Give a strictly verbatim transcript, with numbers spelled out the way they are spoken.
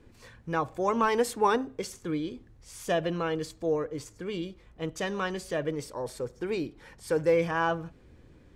Now four minus one is three, seven minus four is three, and ten minus seven is also three. So they have